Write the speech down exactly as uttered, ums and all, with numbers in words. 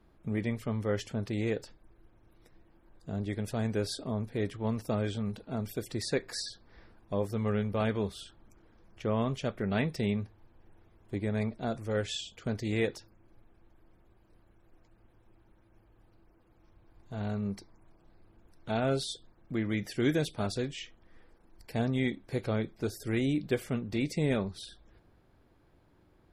reading from verse twenty-eight. And you can find this on page one thousand fifty-six of the Maroon Bibles. John chapter nineteen, beginning at verse twenty-eight. And as we read through this passage, can you pick out the three different details